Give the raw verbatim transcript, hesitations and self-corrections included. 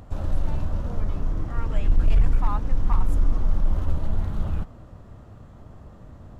Morning, early, eight o'clock if possible.